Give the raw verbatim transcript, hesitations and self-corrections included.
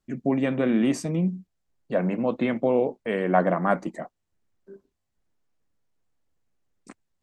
ir puliendo el listening y al mismo tiempo eh, la gramática.